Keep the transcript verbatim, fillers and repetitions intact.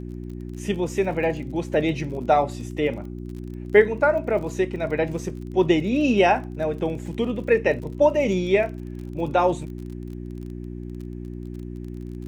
se você, na verdade, gostaria de mudar o sistema? Perguntaram para você que, na verdade, você poderia, né, então o futuro do pretérito, poderia mudar os...